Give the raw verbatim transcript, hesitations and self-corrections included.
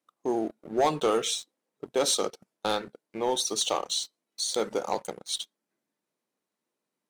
who wanders the desert and knows the stars, said the alchemist.